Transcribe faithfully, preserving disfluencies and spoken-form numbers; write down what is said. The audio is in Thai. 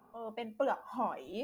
เออเป็นเปลือกหอย